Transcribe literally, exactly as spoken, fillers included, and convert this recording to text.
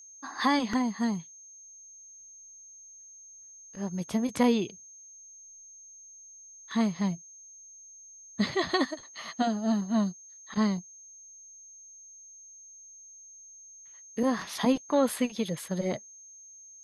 はいはいはい。うわ、めちゃめちゃいい。はいはい。うんうんうん。はい。うわ、最高すぎる、それ。